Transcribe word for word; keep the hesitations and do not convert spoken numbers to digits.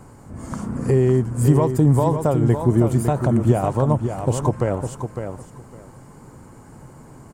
E di volta in volta le curiosità cambiavano, ho scoperto.